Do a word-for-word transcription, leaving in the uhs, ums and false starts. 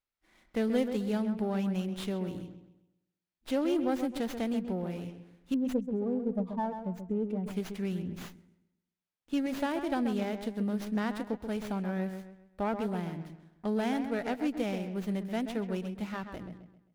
there lived a young boy named Joey. Joey wasn't just any boy. He was a boy with a heart as big as his dreams. He resided on the edge of the most magical place on earth, Barbie Land, a land where every day was an adventure waiting to happen.